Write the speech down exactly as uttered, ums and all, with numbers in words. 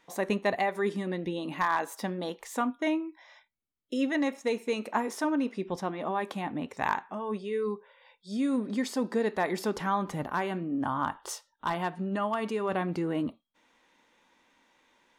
So I think that every human being has to make something, even if they think, I, so many people tell me, oh, I can't make that. Oh, you, you, you're so good at that. You're so talented. I am not. I have no idea what I'm doing.